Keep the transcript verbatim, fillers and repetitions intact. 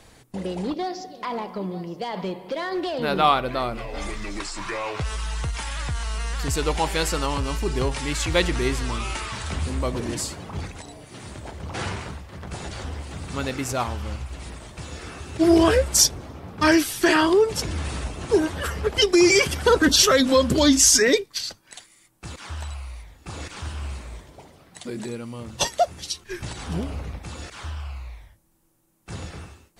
Bienvenidos a la comunidad de Tron Gaming. É da hora, da hora. Não sei se eu dou confiança não, não fudeu. Meu Steam vai de base, mano. Tem um bagulho desse. Mano, é bizarro, velho. What? I found League Counter-Strike one point six? Doideira, mano.